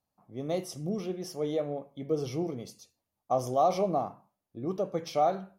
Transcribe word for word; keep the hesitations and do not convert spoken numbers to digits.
Вінець мужеві своєму і безжурність, а зла жона – люта печаль